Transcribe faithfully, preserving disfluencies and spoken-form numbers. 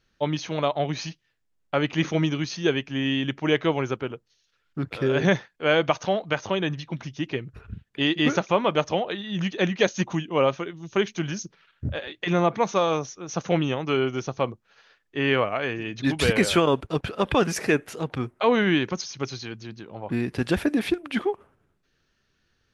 en mission là en Russie, avec les fourmis de Russie, avec les les Polyakov on les appelle. Ok. Euh, ouais, Bertrand, Bertrand, il a une vie compliquée quand même. Et, et Ouais. sa femme, à Bertrand, il, lui- elle lui casse ses couilles. Voilà, fallait, fallait que je te le dise. Euh, Il en a plein sa, sa fourmi hein, de, de sa femme. Et voilà, et du Une coup, petite ben. question un, un peu un peu indiscrète, un peu. Ah oui, oui, oui, pas de souci, pas de souci. dis- dis- Au revoir. Mais t'as déjà fait des films du coup?